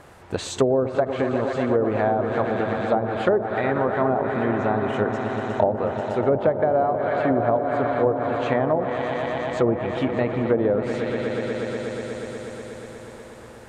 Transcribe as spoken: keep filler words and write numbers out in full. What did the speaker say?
The store section, you'll see where we have a couple different designs of shirts, and we're coming out with new designs of shirts also. So go check that out to help support the channel so we can keep making videos.